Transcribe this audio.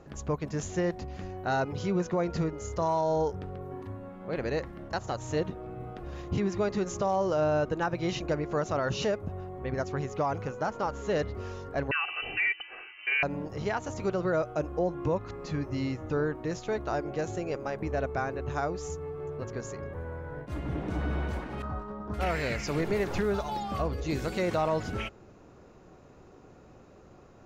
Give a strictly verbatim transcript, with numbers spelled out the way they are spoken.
spoken to Sid. Um, he was going to install... Wait a minute, that's not Sid. He was going to install uh, the navigation gummy for us on our ship. Maybe that's where he's gone, because that's not Sid. And we're Um, he asked us to go deliver a, an old book to the third district. I'm guessing it might be that abandoned house. Let's go see. Okay, so we made it through his... Oh, jeez. Okay, Donald.